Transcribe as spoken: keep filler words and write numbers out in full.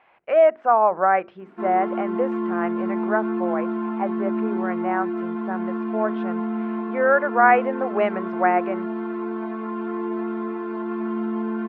"It's all right," he said, and this time in a gruff voice, as if he were announcing some misfortune. "You're to ride in the women's wagon."